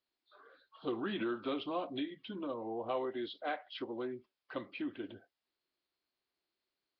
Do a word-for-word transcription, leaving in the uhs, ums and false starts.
The reader does not need to know how it is actually computed.